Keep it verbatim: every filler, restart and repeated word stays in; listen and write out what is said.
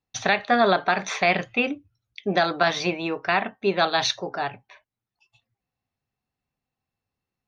Es tracta de la part fèrtil del basidiocarp i de l'ascocarp.